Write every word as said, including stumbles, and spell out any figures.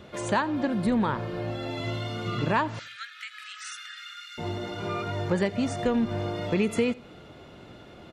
Александр Дюма. Граф Монте-Кристо. По запискам полицейского